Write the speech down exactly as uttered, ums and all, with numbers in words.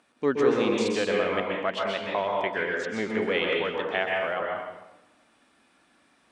Lord Jolene stood a moment watching the tall figures moved away toward the path rail.